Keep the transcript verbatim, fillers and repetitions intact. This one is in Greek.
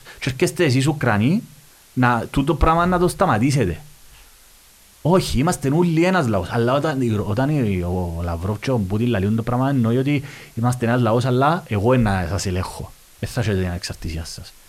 Και έρχεστε εσείς Ουκρανοί, να, τούτο πράγμα να το σταματήσετε. Όχι, είμαστε όλοι ένας λαός. Αλλά όταν, όταν ο Λαυρόβ και ο Πούτιν λαλούν το πράγμα, εννοεί ότι είμαστε ένας λαός, αλλά εγώ να σας ελέγχω. Δεν θα έχετε την ανεξαρτησία σας.